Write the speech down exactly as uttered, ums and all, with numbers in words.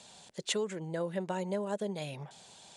The children know him by no other name.